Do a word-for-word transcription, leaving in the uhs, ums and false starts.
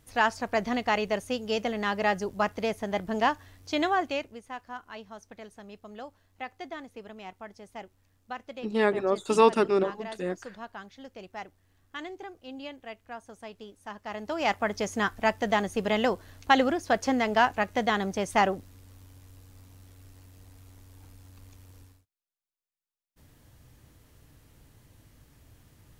రాష్ట్ర ప్రధాన కార్యదర్శి గేదెల నాగరాజు బర్త్డే సందర్భంగా చిన్నవాల్తేర్ విశాఖ ఐ హాస్పిటల్ సమీపంలో రక్తదాన శిబిరం ఏర్పాటు చేశారు. బర్త్డే శుభాకాంక్షలు తెలిపారు. అనంతరం ఇండియన్ రెడ్ క్రాస్ సొసైటీ సహకారంతో ఏర్పాటు చేసిన రక్తదాన శిబిరంలో పలువురు స్వచ్ఛందంగా రక్తదానం చేశారు.